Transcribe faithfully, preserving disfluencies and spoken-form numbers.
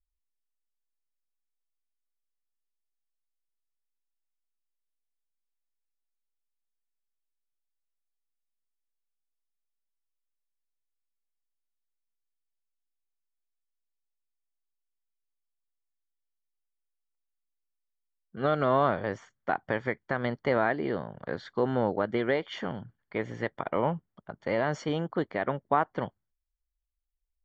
No, no, está perfectamente válido. Es como One Direction, que se separó. Antes eran cinco y quedaron cuatro.